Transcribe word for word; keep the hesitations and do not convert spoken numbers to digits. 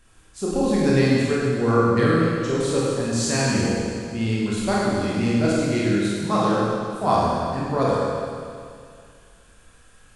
Supposing the names written were Mary, Joseph, and Samuel, being respectively the investigator's mother, father, and brother.